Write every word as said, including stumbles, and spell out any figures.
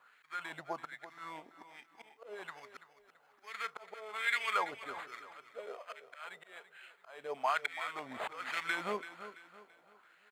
వెళ్ళిపోతుంది వెళ్ళిపోతుంది దానికి ఆయన మాట విశ్వాసం లేదు.